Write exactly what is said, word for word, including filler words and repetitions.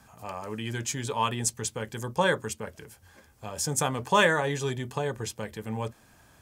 Uh, I would either choose audience perspective or player perspective. Uh, since I'm a player, I usually do player perspective. And what